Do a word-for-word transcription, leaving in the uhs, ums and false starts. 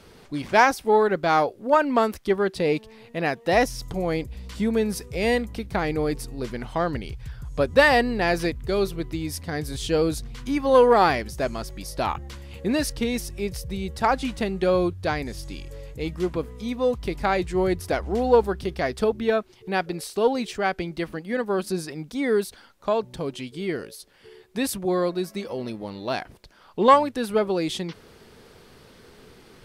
We fast forward about one month, give or take, and at this point, humans and Kikainoids live in harmony. But then, as it goes with these kinds of shows, evil arrives that must be stopped. In this case, it's the Taiji Tendo Dynasty, a group of evil Kikai droids that rule over Kikaitopia and have been slowly trapping different universes in gears called Toji Gears. This world is the only one left. Along with this revelation